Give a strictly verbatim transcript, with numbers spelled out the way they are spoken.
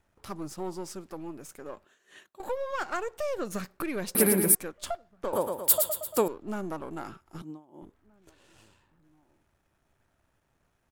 多分想像すると思うんですけど、ここもまあある程度ざっくりはしてるんですけど、ちょっとちょっとなんだろうな、あの